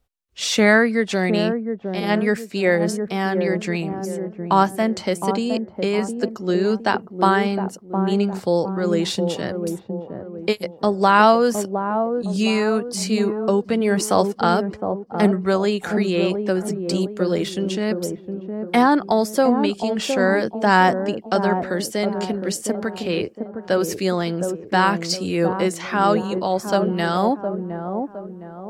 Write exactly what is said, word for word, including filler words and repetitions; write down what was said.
Share your journey, Share your journey and your fears and your, and your dreams. And your dreams. Authenticity, Authenticity is the glue that glue binds that binds meaningful, meaningful relationships. relationships. It allows, allows you to you open yourself open up yourself and really create and really those create deep relationships, relationships. And also and making also sure making that sure the other that person that can reciprocate, reciprocate those feelings those back feelings to you back is how you, you also know, know